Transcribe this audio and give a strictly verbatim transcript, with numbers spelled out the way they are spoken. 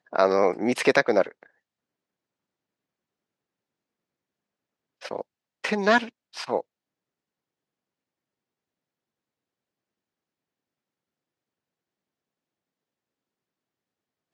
あの、見つけたくなる。そう。ってなるそう。